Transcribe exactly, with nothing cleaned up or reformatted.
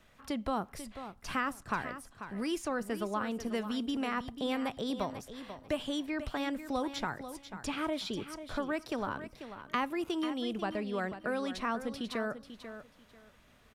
Books, task cards, resources aligned to the V B MAP and the ABLES, behavior plan flowcharts, data sheets, curriculum, everything you need, whether you are an early childhood teacher